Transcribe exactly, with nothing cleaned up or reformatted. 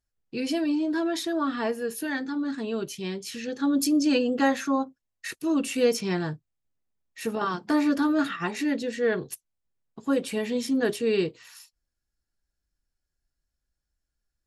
有些明星他们生完孩子，虽然他们很有钱，其实他们经济应该说是不缺钱的，是吧？但是他们还是就是会全身心的去，